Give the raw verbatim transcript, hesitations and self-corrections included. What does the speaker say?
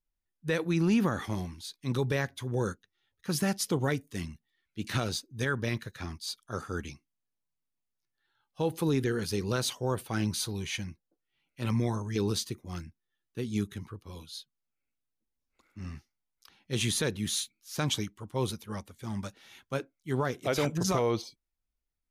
that we leave our homes and go back to work because that's the right thing, because their bank accounts are hurting. Hopefully there is a less horrifying solution and a more realistic one that you can propose. Mm. As you said, you essentially propose it throughout the film, but but you're right. It's, I don't propose.